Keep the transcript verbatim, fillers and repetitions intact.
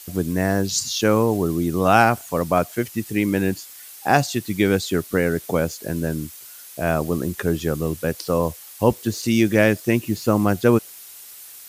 with Naz show where we laugh for about fifty-three minutes, ask you to give us your prayer request, and then uh, we'll encourage you a little bit. So, hope to see you guys. Thank you so much. That was